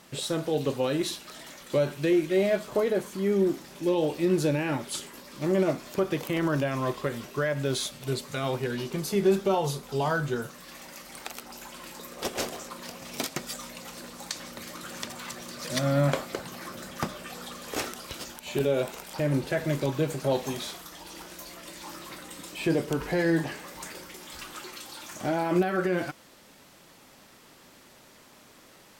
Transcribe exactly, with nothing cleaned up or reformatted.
simple device, but they, they have quite a few little ins and outs. I'm gonna put the camera down real quick and grab this, this bell here. You can see this bell's larger. Uh, should have having technical difficulties. Should have prepared. Uh, I'm never gonna.